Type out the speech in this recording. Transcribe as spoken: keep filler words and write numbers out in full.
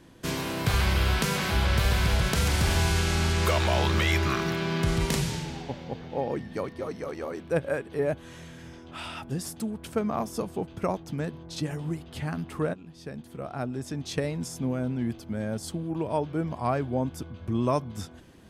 Oi, oi, oi, oi, oi, det her er det er stort for meg altså å få prate med Jerry Cantrell, kjent fra Alice in Chains. Nå er han ut med soloalbum I Want Blood.